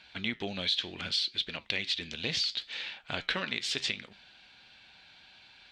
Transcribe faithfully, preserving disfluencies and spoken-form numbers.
A new bullnose tool has, has been updated in the list. Uh, currently it's sitting